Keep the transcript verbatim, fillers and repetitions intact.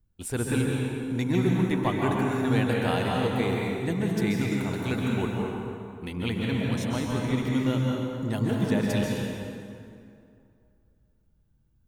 മത്സരത്തിൽ നിങ്ങളുടെ കുട്ടി പങ്കെടുക്കുന്നതിന് വേണ്ട കാര്യങ്ങളൊക്കെ ഞങ്ങൾ ചെയ്തത് കണക്കിലെടുക്കുമ്പോൾ നിങ്ങൾ ഇങ്ങനെ മോശമായി പ്രതികരിക്കുമെന്ന് ഞങ്ങൾ വിചാരിച്ചില്ല.